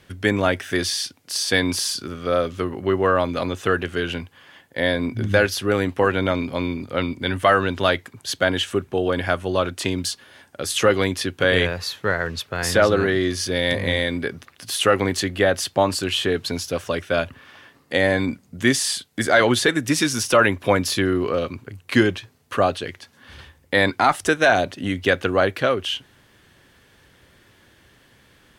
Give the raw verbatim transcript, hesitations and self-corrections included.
It's been like this since the, the we were on the, on the third division, and mm-hmm. that's really important on, on, on an environment like Spanish football when you have a lot of teams uh, struggling to pay yeah, it's rare in Spain, salaries and, mm-hmm. and struggling to get sponsorships and stuff like that. And this is, I would say that this is the starting point to um, a good project. And after that, you get the right coach.